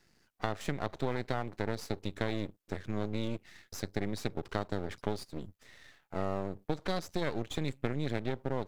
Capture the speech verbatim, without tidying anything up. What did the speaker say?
a všem aktualitám, které se týkají technologií, se kterými se potkáte ve školství. Podcast je určený v první řadě pro